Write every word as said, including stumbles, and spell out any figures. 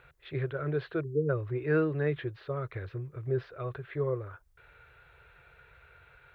She had understood well the ill-natured sarcasm of Miss Altifiorla.